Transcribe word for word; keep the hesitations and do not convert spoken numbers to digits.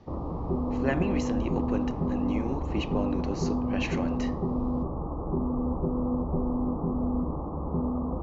Fleming recently opened a new fishball noodle soup restaurant.